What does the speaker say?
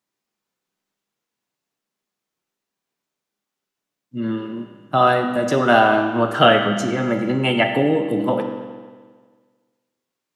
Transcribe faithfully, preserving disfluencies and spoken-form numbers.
Ừm, thôi, nói chung là một thời của chị em mình thì cứ nghe nhạc cũ ủng hộ